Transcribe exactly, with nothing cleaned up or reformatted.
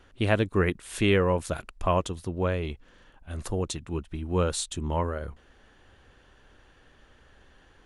He had a great fear of that part of the way, and thought it would be worse tomorrow.